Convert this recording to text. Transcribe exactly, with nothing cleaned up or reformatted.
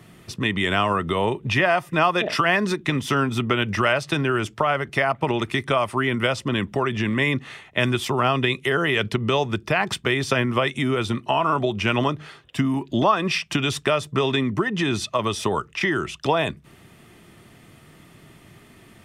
maybe an hour ago. Jeff, now that yeah. transit concerns have been addressed and there is private capital to kick off reinvestment in Portage and Main and the surrounding area to build the tax base, I invite you as an honorable gentleman to lunch to discuss building bridges of a sort. Cheers. Glenn.